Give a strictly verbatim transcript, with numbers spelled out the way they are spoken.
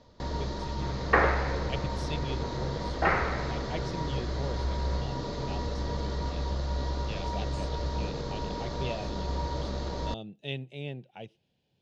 I can sing you the chorus. I, I can sing you the chorus next month without listening to it again. Yeah, that's good. I, I could yeah. sing you the chorus. Um, and and I